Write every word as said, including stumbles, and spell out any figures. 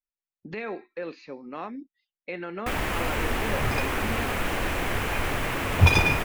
Deu el seu nom en honor a la regió andina.